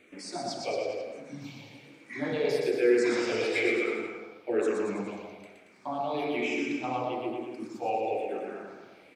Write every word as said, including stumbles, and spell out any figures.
Makes sense, but the idea is that there is a symmetry horizontal movement. Finally, you should have the ability to follow your